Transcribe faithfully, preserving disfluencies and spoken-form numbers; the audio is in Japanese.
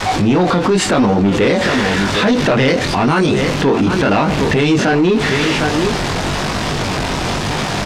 身を隠したのを見て、入ったで穴にと言ったら、店員さんに